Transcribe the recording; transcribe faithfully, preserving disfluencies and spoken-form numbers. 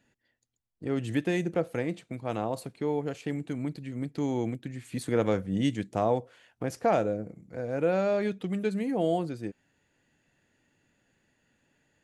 Eu devia ter ido pra frente com o canal, só que eu já achei muito, muito, di- muito, muito difícil gravar vídeo e tal. Mas, cara, era YouTube em dois mil e onze, assim.